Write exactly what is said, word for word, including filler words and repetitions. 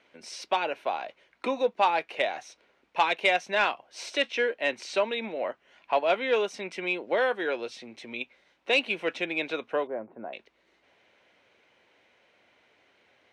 and Spotify, Google Podcasts, Podcast Now, Stitcher, and so many more. However you're listening to me, wherever you're listening to me, thank you for tuning into the program tonight.